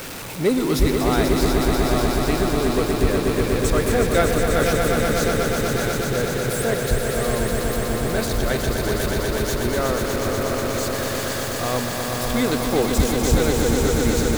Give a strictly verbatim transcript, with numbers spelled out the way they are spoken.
Maybe it was the eyes. Um, they didn't really look at it. So I kind of got the impression that, that in effect, um, the message I took away from it was we are, um, three of the quotes, Seneca, Euripides, and